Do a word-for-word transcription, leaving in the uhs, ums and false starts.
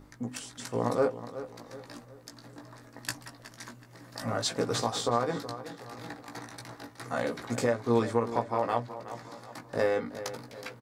Oops, just like that. Alright, so get this last side in. Now, be careful, these want to pop out now. Um,